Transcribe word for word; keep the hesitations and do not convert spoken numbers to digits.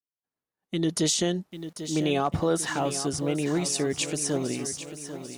In addition, Minneapolis houses many research facilities.